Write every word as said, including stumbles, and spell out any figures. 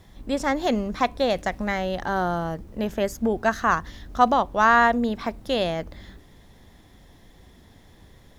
ดิฉันเห็นแพ็กเกจจากในเอ่อใน Facebook อะค่ะเขาบอกว่ามีแพ็กเกจ